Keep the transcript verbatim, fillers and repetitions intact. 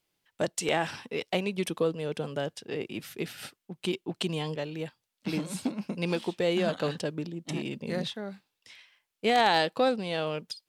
But yeah, I need you to call me out on that uh, if if uki, ukiniangalia please. Nimekupea hiyo accountability. Yeah, sure. Yeah, call me out.